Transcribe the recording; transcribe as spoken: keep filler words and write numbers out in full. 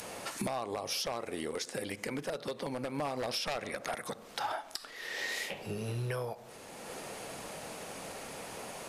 maalaussarjoista. Eli mitä tuo tuommoinen maalaussarja tarkoittaa? No,